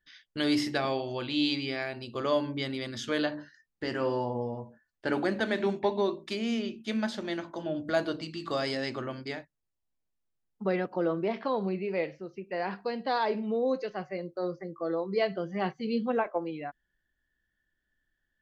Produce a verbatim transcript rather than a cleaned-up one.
No he visitado Bolivia, ni Colombia, ni Venezuela, pero, pero cuéntame tú un poco, ¿qué, qué es más o menos como un plato típico allá de Colombia? Bueno, Colombia es como muy diverso. Si te das cuenta, hay muchos acentos en Colombia, entonces así mismo es la comida.